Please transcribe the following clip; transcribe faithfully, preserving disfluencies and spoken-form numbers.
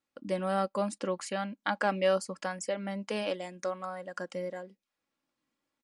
de nueva construcción ha cambiado sustancialmente el entorno de la catedral.